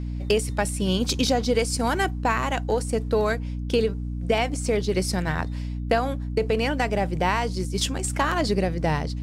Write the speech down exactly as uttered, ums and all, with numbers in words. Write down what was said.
esse paciente e já direciona para o setor que ele deve ser direcionado. Então, dependendo da gravidade, existe uma escala de gravidade.